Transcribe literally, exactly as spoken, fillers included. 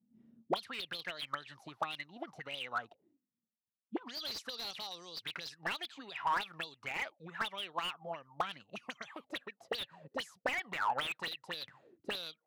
once we had built our emergency fund, and even today, like, you really still got to follow the rules, because now that you have no debt, you have a lot more money to, to, to spend now, right? To, to, to